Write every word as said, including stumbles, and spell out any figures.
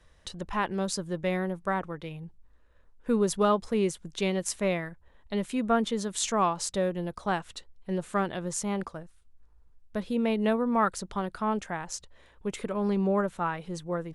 to the Patmos of the Baron of Bradwardine, who was well pleased with Janet's fare and a few bunches of straw stowed in a cleft in the front of a sandcliff. But he made no remarks upon a contrast which could only mortify his worthy